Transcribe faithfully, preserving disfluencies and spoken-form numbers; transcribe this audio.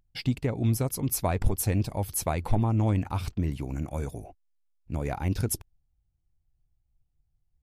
stieg der Umsatz um zwei Prozent auf zwei Komma achtundneunzig Millionen Euro. Neue Eintritts